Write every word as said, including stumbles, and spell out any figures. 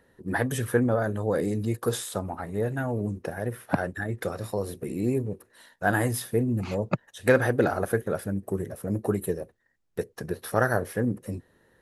ما بحبش الفيلم بقى اللي هو ايه ليه قصة معينة وانت عارف نهايته هتخلص بايه و... لا، انا عايز فيلم اللي هو عشان كده بحب على فكرة الافلام الكوري الافلام الكوري كده بت... بتتفرج على الفيلم انت